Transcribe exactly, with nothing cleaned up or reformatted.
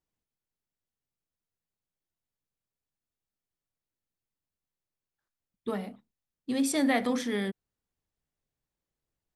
对，因为现在都是。